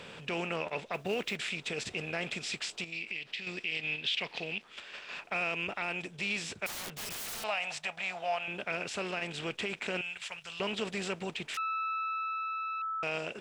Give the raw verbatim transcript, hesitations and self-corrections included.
donor of aborted fetus in nineteen sixty-two in Stockholm. Um, and these uh, cell lines, W one uh, cell lines, were taken from the lungs of these aborted fetus. Uh,